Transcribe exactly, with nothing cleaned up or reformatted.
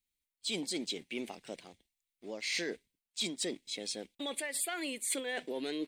靳正简兵法课堂，我是靳正先生。那么在上一次呢，我们